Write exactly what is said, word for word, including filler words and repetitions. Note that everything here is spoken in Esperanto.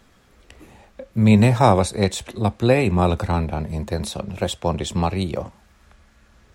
Mi ne havas eĉ la plej malgrandan intencon, respondis Mario.